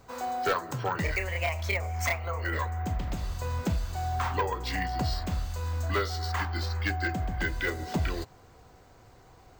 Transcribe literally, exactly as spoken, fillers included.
family friend. The dude that got killed, Saint Louis. Yeah. Lord Jesus, bless us, get this, get that, that devil for doing.